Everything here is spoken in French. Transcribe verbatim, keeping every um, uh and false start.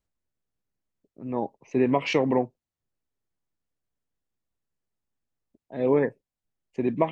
Non, c'est les marcheurs blancs. Eh ouais, c'est les